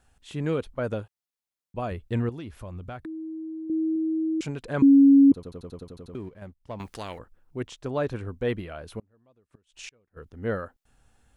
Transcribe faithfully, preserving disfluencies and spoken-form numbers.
She knew it by the by in relief on the back M and plum flower, which delighted her baby eyes when her mother first showed her the mirror.